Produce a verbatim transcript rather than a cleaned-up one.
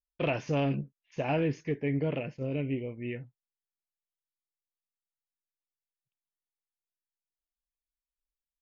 Razón, sabes que tengo razón, amigo mío.